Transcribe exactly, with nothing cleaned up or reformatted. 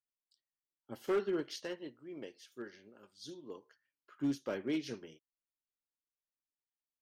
A further extended remix version of "Zoolook", produced by Razormaid!